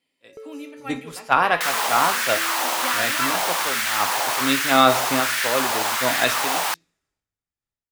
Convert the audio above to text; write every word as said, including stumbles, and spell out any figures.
Eh,พรุ่งนี้เป็นวันหยุดแล้วใช่ไหม? degustar a cachaça, ย né, que não só tomar, porque também tem as tem as sólidas, então acho que eles